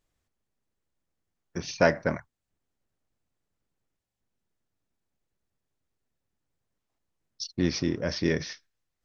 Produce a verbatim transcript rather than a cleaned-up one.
Exactamente. Sí, sí, así es.